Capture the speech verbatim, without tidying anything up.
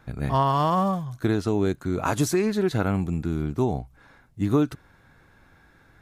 네. 아. 그래서 왜 그 아주 세일즈를 잘하는 분들도 이걸